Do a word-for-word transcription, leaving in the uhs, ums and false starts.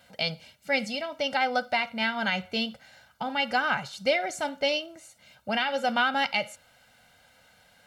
And friends, you don't think I look back now and I think, oh my gosh, there are some things when I was a mama at